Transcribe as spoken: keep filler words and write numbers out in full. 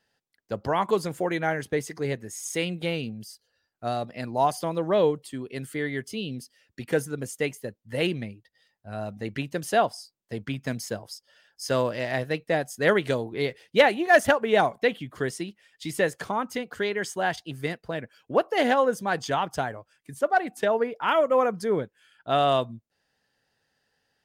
The Broncos and 49ers basically had the same games um, and lost on the road to inferior teams because of the mistakes that they made. Uh, they beat themselves. They beat themselves. So I think that's, there we go. Yeah, you guys help me out. Thank you, Chrissy. She says content creator slash event planner. What the hell is my job title? Can somebody tell me? I don't know what I'm doing. Um,